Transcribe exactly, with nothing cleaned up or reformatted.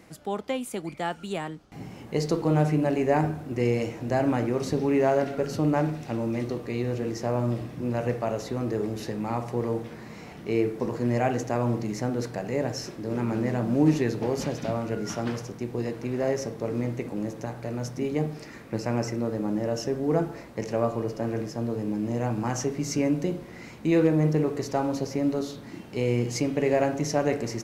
Transporte y seguridad vial. Esto con la finalidad de dar mayor seguridad al personal al momento que ellos realizaban una reparación de un semáforo. Eh, por lo general estaban utilizando escaleras de una manera muy riesgosa, estaban realizando este tipo de actividades. Actualmente con esta canastilla lo están haciendo de manera segura, el trabajo lo están realizando de manera más eficiente y obviamente lo que estamos haciendo es eh, siempre garantizar de que el sistema